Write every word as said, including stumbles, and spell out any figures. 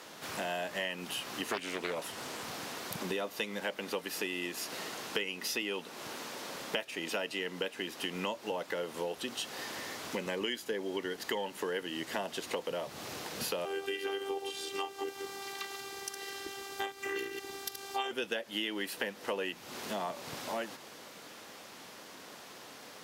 uh, and your fridges will be off. And the other thing that happens obviously is being sealed batteries, A G M batteries, do not like over voltage. When they lose their water, it's gone forever. You can't just top it up. So these over voltages are not good. Over that year we've spent probably, uh, I